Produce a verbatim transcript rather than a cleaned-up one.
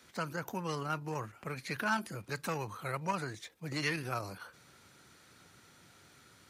Там такой был набор практикантов, готовых работать в нелегалах.